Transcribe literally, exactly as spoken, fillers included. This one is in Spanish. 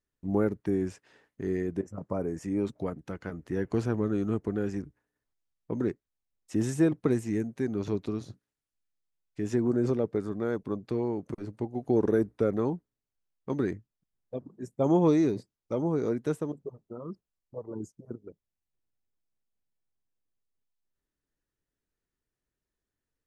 muertes, eh, desaparecidos, cuánta cantidad de cosas, hermano, y uno se pone a decir, hombre, si ese es el presidente de nosotros, que según eso la persona de pronto, pues un poco correcta, ¿no? Hombre, estam- estamos jodidos, estamos, jodidos, ahorita estamos gobernados por la izquierda.